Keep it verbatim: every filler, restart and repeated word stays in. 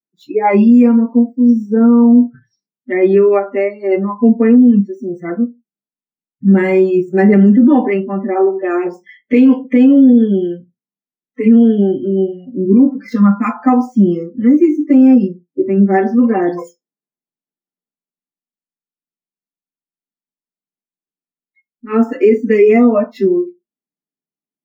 E aí é uma confusão. Aí eu até não acompanho muito, assim, sabe? Mas, mas é muito bom para encontrar lugares. Tem, tem, um, tem um, um, um grupo que se chama Papo Calcinha. Nem sei se tem aí, porque tem em vários lugares. Nossa, esse daí é ótimo.